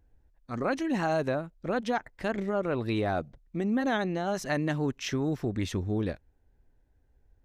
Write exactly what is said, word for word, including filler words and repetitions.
الرجل هذا رجع كرر الغياب من منع الناس أنه تشوفه بسهولة.